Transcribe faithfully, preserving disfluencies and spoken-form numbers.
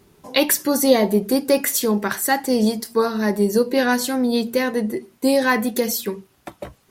Exposés à des détections par satellite voire à des opérations militaires d'éradication.